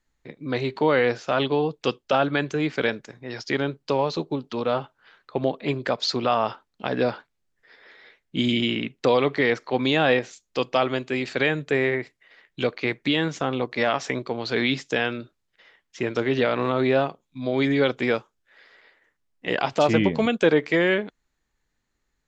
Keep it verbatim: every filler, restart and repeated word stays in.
Eh, México es algo totalmente diferente. Ellos tienen toda su cultura como encapsulada allá. Y todo lo que es comida es totalmente diferente. Lo que piensan, lo que hacen, cómo se visten. Siento que llevan una vida muy divertida. Eh, hasta hace Sí, poco me enteré que